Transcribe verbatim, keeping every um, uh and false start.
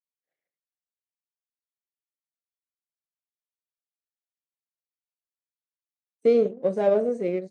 Sí, o sea, vas a seguir